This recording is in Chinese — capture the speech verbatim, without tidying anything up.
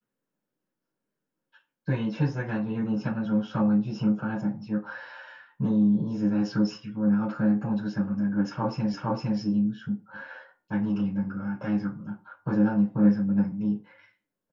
对，确实感觉有点像那种爽文剧情发展，就你一直在受欺负，然后突然蹦出什么那个超现超现实因素，把你给那个带走了，或者让你获得什么能力。